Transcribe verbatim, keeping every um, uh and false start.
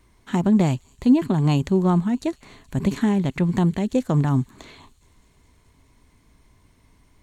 hai vấn đề. Thứ nhất là ngày thu gom hóa chất và thứ hai là trung tâm tái chế cộng đồng.